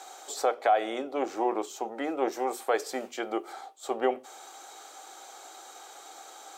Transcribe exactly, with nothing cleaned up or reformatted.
caindo juros, subindo juros faz sentido subir um